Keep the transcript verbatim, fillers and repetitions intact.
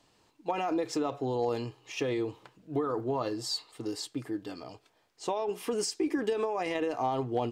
why not mix it up a little and show you where it was for the speaker demo. So for the speaker demo, I had it on one